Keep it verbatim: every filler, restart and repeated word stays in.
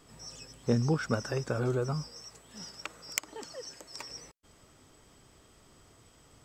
Il y a une mouche, ma tête, enlève le dent.